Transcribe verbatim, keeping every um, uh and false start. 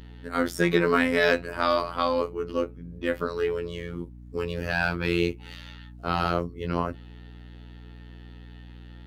And I was thinking in my head how, how it would look differently when you, when you have a, uh, you know,